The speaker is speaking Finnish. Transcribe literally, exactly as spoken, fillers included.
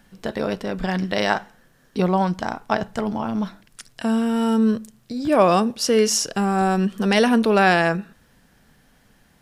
ja brändejä, jolla on tämä ajattelumaailma? Ähm, joo, siis ähm, no meillähän tulee